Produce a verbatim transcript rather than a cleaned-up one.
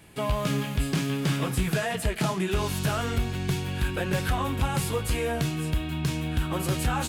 Und die Welt hält kaum die Luft an, wenn der Kompass rotiert. Unsere Taschen